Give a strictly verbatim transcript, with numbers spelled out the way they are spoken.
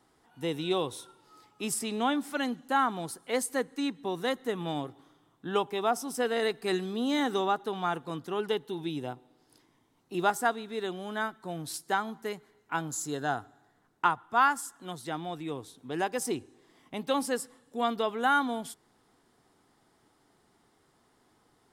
de Dios. Y si no enfrentamos este tipo de temor, lo que va a suceder es que el miedo va a tomar control de tu vida y vas a vivir en una constante ansiedad. A paz nos llamó Dios, ¿verdad que sí? Entonces, cuando hablamos